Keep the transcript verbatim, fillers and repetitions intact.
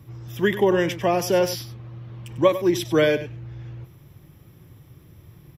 three quarter inch process, roughly spread